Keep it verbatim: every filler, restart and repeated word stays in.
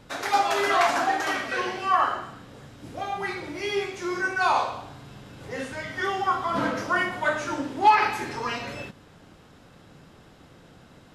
What we are hoping to learn, what we need you to know, is that you are going to drink what you want to drink